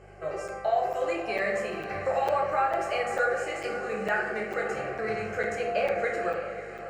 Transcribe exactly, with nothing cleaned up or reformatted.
All fully guaranteed. For all our products and services, including document printing, three D printing, and printer